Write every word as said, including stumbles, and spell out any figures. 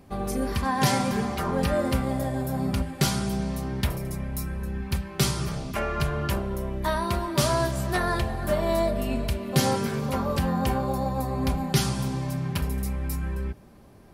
To hide it well. I was not ready for the fall.